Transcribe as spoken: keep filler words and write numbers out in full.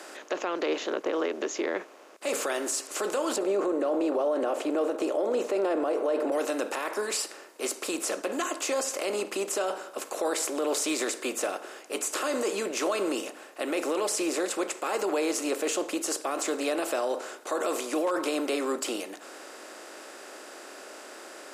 the foundation that they laid this year. Hey friends, for those of you who know me well enough, you know that the only thing I might like more than the Packers is pizza, but not just any pizza, of course, Little Caesars pizza. It's time that you join me and make Little Caesars, which by the way is the official pizza sponsor of the N F L, part of your game day routine.